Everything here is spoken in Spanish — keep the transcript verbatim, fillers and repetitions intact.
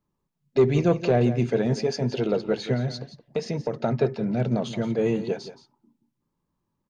Debido a que hay diferencias entre las versiones, es importante tener noción de ellas.